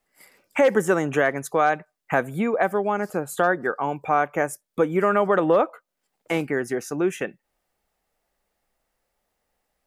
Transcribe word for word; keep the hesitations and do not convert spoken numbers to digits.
Hey Brazilian Dragon Squad, have you ever wanted to start your own podcast but you don't know where to look? Anchor is your solution.